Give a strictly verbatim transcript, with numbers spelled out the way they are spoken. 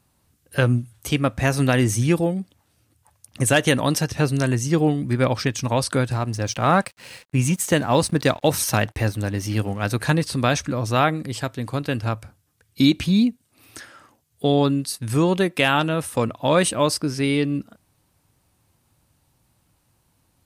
ähm, Thema Personalisierung. Ihr seid ja in On-Site-Personalisierung, wie wir auch jetzt schon rausgehört haben, sehr stark. Wie sieht's denn aus mit der Off-Site-Personalisierung? Also kann ich zum Beispiel auch sagen, ich habe den Content Hub E P I und würde gerne von euch aus gesehen